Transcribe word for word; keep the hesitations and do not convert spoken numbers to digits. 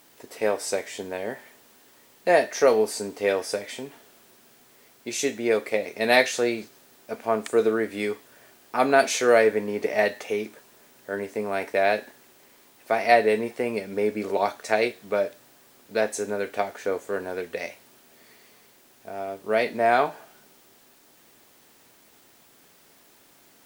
the tail section there, that troublesome tail section, you should be okay. And actually, upon further review, I'm not sure I even need to add tape or anything like that. If I add anything, it may be Loctite, but that's another talk show for another day. Uh, right now,